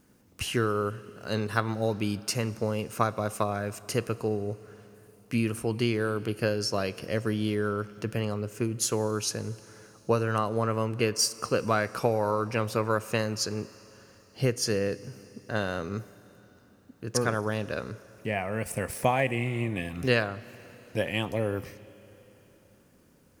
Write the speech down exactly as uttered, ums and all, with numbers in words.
pure and have them all be ten point five by five typical beautiful deer, because like every year, depending on the food source and whether or not one of them gets clipped by a car or jumps over a fence and hits it, um, it's kind of random. Yeah, or if they're fighting and yeah, the antler